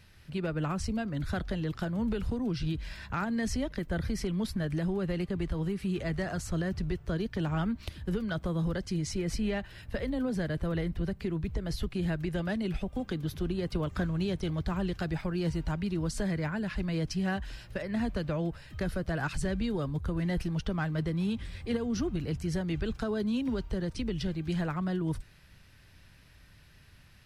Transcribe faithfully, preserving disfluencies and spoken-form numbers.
جيب بالعاصمة من خرق للقانون بالخروج عن سياق الترخيص المسند له، وذلك بتوظيفه أداء الصلاة بالطريق العام ضمن تظاهرته السياسية، فإن الوزارة ولئن تذكر بتمسكها بضمان الحقوق الدستورية والقانونية المتعلقة بحرية التعبير والسهر على حمايتها، فإنها تدعو كافة الأحزاب ومكونات المجتمع المدني إلى وجوب الالتزام بالقوانين والتراتيب الجاري بها العمل وفق